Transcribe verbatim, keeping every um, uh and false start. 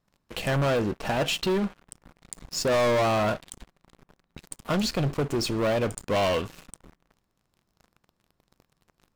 camera is attached to. So uh, I'm just going to put this right above